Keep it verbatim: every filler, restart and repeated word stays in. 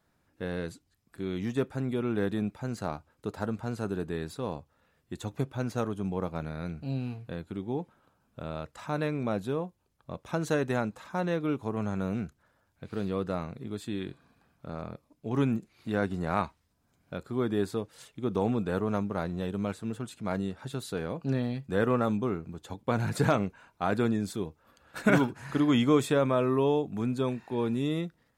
에, 그 유죄 판결을 내린 판사 또 다른 판사들에 대해서 적폐 판사로 좀 몰아가는 음. 에, 그리고 어, 탄핵마저 어, 판사에 대한 탄핵을 거론하는 그런 여당 이것이 어, 옳은 이야기냐 그거에 대해서 이거 너무 내로남불 아니냐 이런 말씀을 솔직히 많이 하셨어요. 네. 내로남불, 뭐 적반하장, 아전인수 그리고, 그리고 이것이야말로 문 정권이